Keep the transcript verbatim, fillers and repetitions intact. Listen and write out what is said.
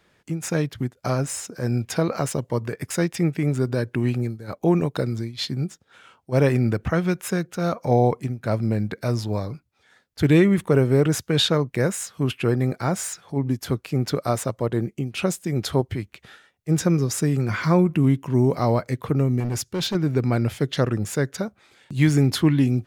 insight with us and tell us about the exciting things that they're doing in their own organizations, whether in the private sector or in government as well. Today, we've got a very special guest who's joining us, who'll be talking to us about an interesting topic in terms of saying how do we grow our economy, and especially the manufacturing sector, using tooling